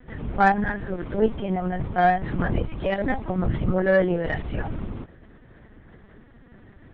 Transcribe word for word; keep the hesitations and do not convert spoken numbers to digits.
Juan Azurduy tiene una espada en su mano izquierda como símbolo de liberación.